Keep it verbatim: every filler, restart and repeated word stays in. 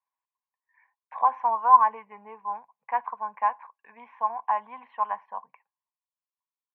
trois cent vingt allée des Névons, quatre-vingt-quatre, huit cents à L'Isle-sur-la-Sorgue